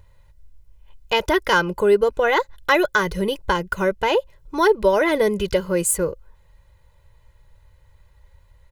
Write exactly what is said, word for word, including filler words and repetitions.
এটা কাম কৰিব পৰা আৰু আধুনিক পাকঘৰ পাই মই বৰ আনন্দিত হৈছোঁ।